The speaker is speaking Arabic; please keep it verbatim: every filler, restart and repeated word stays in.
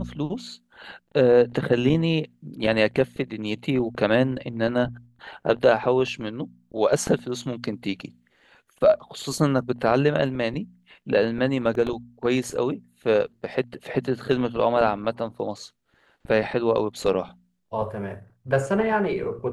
فلوس آه، تخليني يعني اكفي دنيتي، وكمان ان انا ابدا احوش منه، واسهل فلوس ممكن تيجي. فخصوصا انك بتتعلم الماني، الالماني مجاله كويس قوي في في حته في حته خدمه العملاء عامه في مصر، فهي حلوه قوي بصراحه. اه تمام، بس انا يعني